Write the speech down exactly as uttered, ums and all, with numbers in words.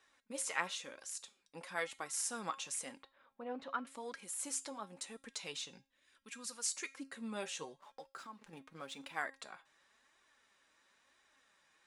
Mister Ashurst, encouraged by so much assent, went on to unfold his system of interpretation, which was of a strictly commercial or company-promoting character.